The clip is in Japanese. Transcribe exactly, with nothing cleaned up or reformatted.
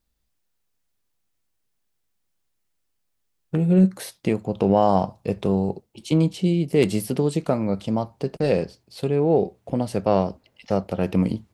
フルフレックスっていうことは、えっと、いちにちで実働時間が決まってて、それをこなせば、いつ働いてもいい